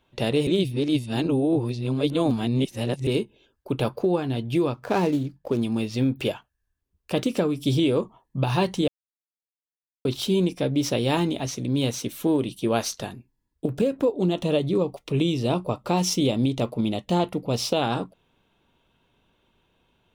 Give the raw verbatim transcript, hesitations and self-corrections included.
tarehe hivi hivi anu zimejoma ni thelathini kutakuwa na jua kali kwenye mwezi mpya. Katika wiki hiyo bahati ya chini kabisa, yani asilimia sifuri kiwastani. Upepo unatarajiwa kupuliza kwa kasi ya mita kumi na tatu kwa saa